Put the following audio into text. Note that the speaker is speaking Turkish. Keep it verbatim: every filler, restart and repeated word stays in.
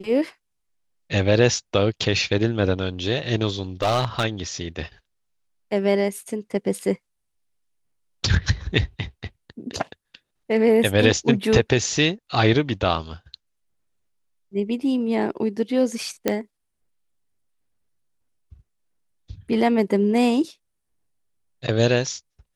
Everest Dağı keşfedilmeden önce en uzun dağ hangisiydi? Everest'in tepesi. Everest'in Everest'in ucu. tepesi ayrı bir dağ mı? Ne bileyim ya, uyduruyoruz işte. Bilemedim. Ney? Everest.